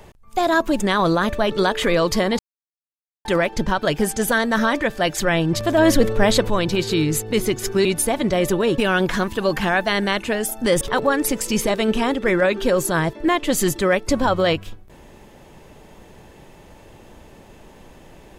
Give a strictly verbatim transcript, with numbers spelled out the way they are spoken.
Fed up with now a lightweight luxury alternative? Direct to Public has designed the HydroFlex range for those with pressure point issues. This excludes seven days a week your uncomfortable caravan mattress. This at one sixty-seven Canterbury Road, Kilsyth. Mattresses Direct to Public.